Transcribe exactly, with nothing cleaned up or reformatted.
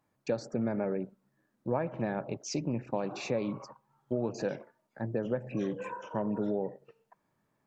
just a memory. Right now it signified shade, water, and a refuge from the war.